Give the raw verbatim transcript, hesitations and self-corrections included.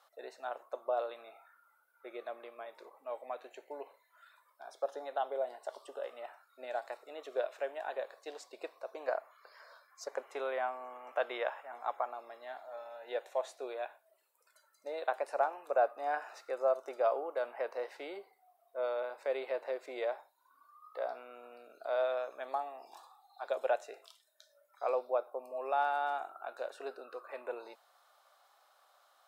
Jadi senar tebal ini B G enam puluh lima itu nol koma tujuh puluh. Nah seperti ini tampilannya, cakep juga ini ya. Ini raket ini juga framenya agak kecil sedikit, tapi nggak sekecil yang tadi ya, yang apa namanya uh, Yetfos tuh ya. Ini raket serang beratnya sekitar tiga U dan head heavy, uh, very head heavy ya. Dan uh, memang agak berat sih. Kalau buat pemula agak sulit untuk handle ini.